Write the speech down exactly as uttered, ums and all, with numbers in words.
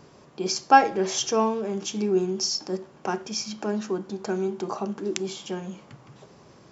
Despite the strong and chilly winds, the participants were determined to complete this journey.